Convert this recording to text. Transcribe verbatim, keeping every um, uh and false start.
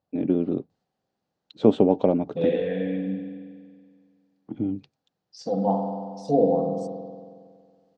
ね、ルール。そうそう、分からなくへて。え。うん。そう、まあ、そうなんです。